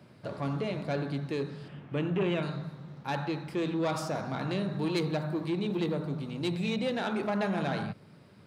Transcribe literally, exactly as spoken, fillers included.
tak condemn kalau kita benda yang ada keluasan, makna boleh berlaku gini, boleh berlaku gini. Negeri dia nak ambil pandangan lain,